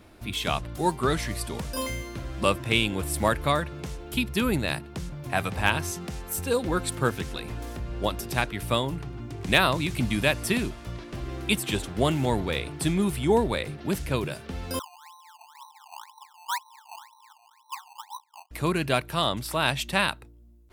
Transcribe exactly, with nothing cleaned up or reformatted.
coffee shop, or grocery store. Love paying with SmartCard? Keep doing that. Have a pass? It still works perfectly. Want to tap your phone? Now you can do that too. It's just one more way to move your way with Coda. Coda dot com slash tap